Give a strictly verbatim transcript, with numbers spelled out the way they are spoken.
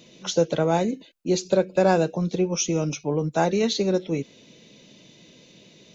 llocs de treball i es tractarà de contribucions voluntàries i gratuïtes.